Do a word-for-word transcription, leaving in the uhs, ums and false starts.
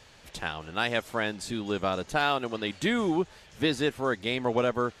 town. And I have friends who live out of town, and when they do visit for a game or whatever,